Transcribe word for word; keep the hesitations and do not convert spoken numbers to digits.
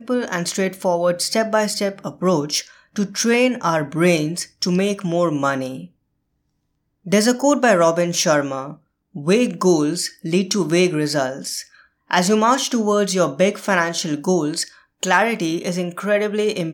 simple and straightforward step-by-step approach to train our brains to make more money. There's a quote by Robin Sharma, "Vague goals lead to vague results." As you march towards your big financial goals, clarity is incredibly important.